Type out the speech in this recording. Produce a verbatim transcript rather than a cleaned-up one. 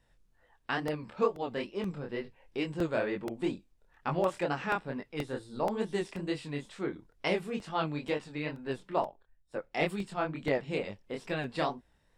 and then put what they inputted into variable v. And what's going to happen is, as long as this condition is true, every time we get to the end of this block, so every time we get here, it's going to jump